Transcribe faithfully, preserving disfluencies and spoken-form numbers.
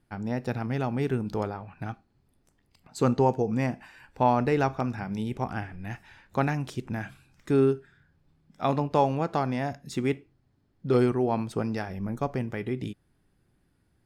แบบนี้จะทำให้เราไม่ลืมตัวเรานะส่วนตัวผมเนี่ยพอได้รับคำถามนี้พออ่านนะก็นั่งคิดนะคือเอาตรงๆว่าตอนนี้ชีวิตโดยรวมส่วนใหญ่มันก็เป็นไปด้วยดี